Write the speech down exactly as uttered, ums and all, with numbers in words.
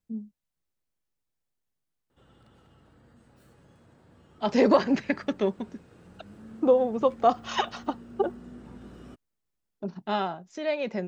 음. 아, 되고 안 되고 너무, 너무 무섭다. 아, 실행이